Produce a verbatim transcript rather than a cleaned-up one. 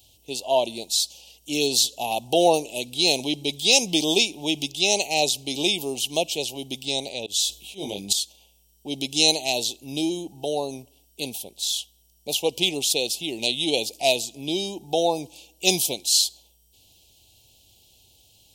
his audience, is uh, born again. We begin belie- we begin as believers much as we begin as humans. We begin as newborn infants. That's what Peter says here. Now you as, as newborn infants.